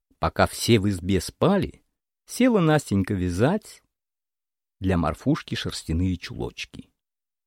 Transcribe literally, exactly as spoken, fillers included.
Пока все в избе спали, села Настенька вязать для Марфушки шерстяные чулочки.